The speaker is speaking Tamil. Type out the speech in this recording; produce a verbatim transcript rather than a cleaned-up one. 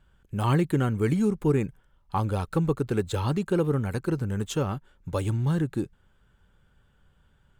நாளைக்கு நான் வெளியூர் போறேன், அங்க அக்கம்பக்கத்துல ஜாதி கலவரம் நடக்கறத நினைச்சா பயமா இருக்கு.